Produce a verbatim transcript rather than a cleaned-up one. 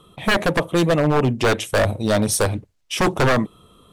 هيك تقريبا أمور الدجاج يعني سهل. شو كمان